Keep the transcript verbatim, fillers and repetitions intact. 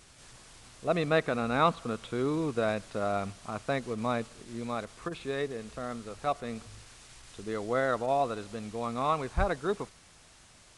Let me make an announcement or two that uh, I think we might, you might appreciate in terms of helping to be aware of all that has been going on. We've had a group of